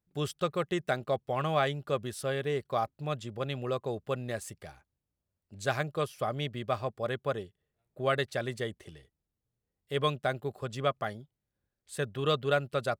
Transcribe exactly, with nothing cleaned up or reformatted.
ପୁସ୍ତକଟି ତାଙ୍କ ପଣ ଆଈଙ୍କ ବିଷୟରେ ଏକ ଆତ୍ମଜୀବନୀମୂଳକ ଉପନ୍ୟାସିକା, ଯାହାଙ୍କ ସ୍ୱାମୀ ବିବାହ ପରେ ପରେ କୁଆଡ଼େ ଚାଲିଯାଇଥିଲେ, ଏବଂ ତାଙ୍କୁ ଖୋଜିବା ପାଇଁ ସେ ଦୂରଦୂରାନ୍ତ ଯାତ୍ରା